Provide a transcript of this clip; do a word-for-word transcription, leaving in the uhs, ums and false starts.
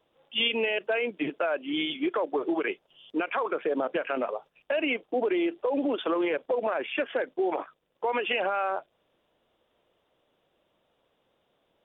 ပြည်နယ်တိုင်းဒေသကြီးရွေးကောက်ပွဲဥပဒေ၂၀၁၀မှာပြဋ္ဌာန်းတာပါအဲ့ဒီဥပဒေသုံးခုစလုံးရဲ့ပုံမှန်၈၉မှာကော်မရှင်ဟာ